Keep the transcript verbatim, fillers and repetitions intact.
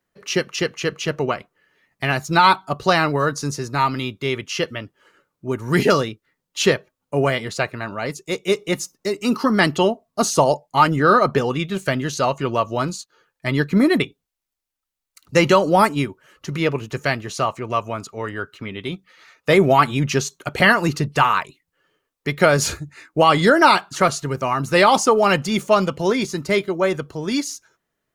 chip, chip, chip, chip away. And it's not a play on words, since his nominee, David Chipman, would really chip away at your Second Amendment rights. It, it, it's an incremental assault on your ability to defend yourself, your loved ones, and your community. They don't want you to be able to defend yourself, your loved ones, or your community. They want you just apparently to die. Because while you're not trusted with arms, they also want to defund the police and take away the police